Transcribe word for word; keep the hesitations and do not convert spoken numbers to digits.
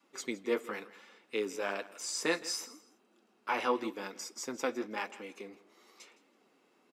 makes me different is that since I held events, since I did matchmaking,